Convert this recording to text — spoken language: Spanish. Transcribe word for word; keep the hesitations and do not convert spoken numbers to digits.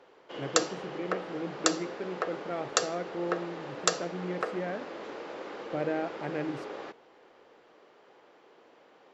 La Corte Suprema generó un proyecto en el cual trabajaba con distintas universidades para analizar